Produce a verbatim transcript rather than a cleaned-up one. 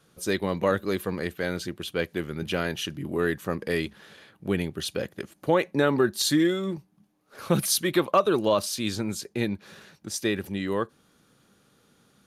Saquon Barkley from a fantasy perspective, and the Giants should be worried from a winning perspective. Point number two, let's speak of other lost seasons in the state of New York.